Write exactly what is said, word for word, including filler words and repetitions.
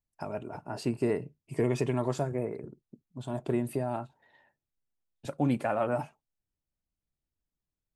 a verla. Así que y creo que sería una cosa que, o sea, una experiencia o sea, única, la verdad.